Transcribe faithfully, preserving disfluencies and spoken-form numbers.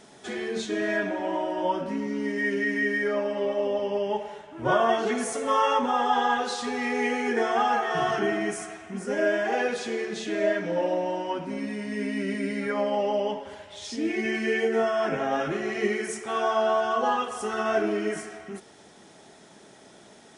Dicemo Dio, vagis mama sinaris, dicemo Dio, sinaris calaxaris,